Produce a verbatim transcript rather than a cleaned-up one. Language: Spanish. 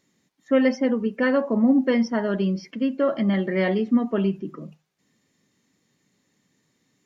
Suele ser ubicado como un pensador inscrito en el realismo político.